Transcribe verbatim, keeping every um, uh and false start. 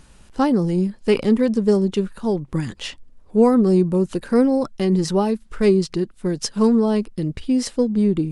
Finally, they entered the village of Cold Branch. Warmly, both the colonel and his wife praised it for its homelike and peaceful beauty.